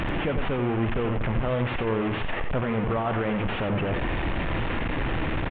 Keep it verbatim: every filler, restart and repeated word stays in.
Each episode will be filled with compelling stories covering a broad range of subjects.